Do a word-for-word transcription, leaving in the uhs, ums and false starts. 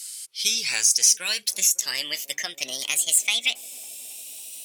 He has described this time with the company as his favorite